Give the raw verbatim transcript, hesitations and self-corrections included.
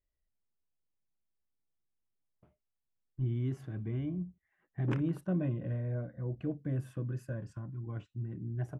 E isso é bem, é bem isso também. É, é o que eu penso sobre série, sabe? Eu gosto ne- nessa